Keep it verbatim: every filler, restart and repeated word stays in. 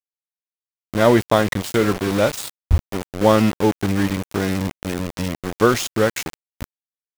Now we find considerably less, with one open reading frame in the reverse direction.